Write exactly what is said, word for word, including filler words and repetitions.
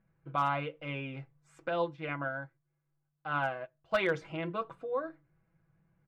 to buy a Spelljammer uh, player's handbook for.